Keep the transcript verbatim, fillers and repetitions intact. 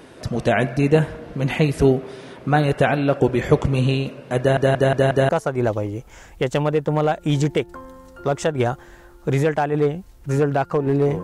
متعددة من حيث ما يتعلق بحكمه أداء कसा दिला पाहिजे याच्यामध्ये तुम्हाला इजीटेक लक्षात घ्या रिझल्ट आलेले रिझल्ट दाखवलेले